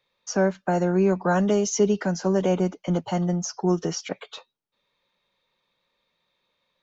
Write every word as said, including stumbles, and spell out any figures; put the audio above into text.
Served by the Rio Grande City Consolidated Independent School District.